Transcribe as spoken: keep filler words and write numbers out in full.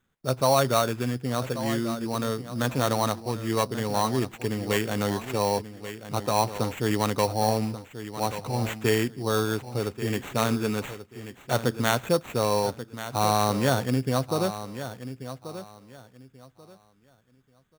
That's all I got. Is there anything else That's that you, you want to mention? I don't want to hold you up any longer. It's getting late. I know you're still at the office. I'm sure you want to go home, watch Golden State Warriors play the Phoenix Suns in this epic matchup. So, um, yeah. Anything else, brother? Um, yeah. Anything else, brother? Um, yeah. Anything else, brother?